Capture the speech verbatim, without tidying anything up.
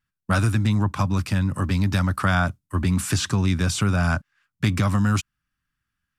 Rather than being Republican or being a Democrat or being fiscally this or that, big government